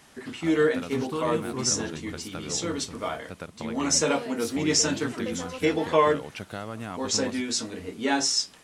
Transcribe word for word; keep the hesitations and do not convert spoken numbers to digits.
Your computer and cable card will be sent to your T V service provider. Do you want to set up Windows Media Center for use with cable card? Of course I do, so I'm going to hit yes.